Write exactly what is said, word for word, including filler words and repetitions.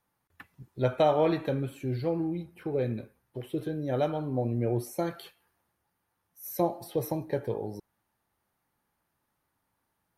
La parole est à Monsieur Jean-Louis Touraine, pour soutenir l'amendement numéro cinq cent soixante-quatorze.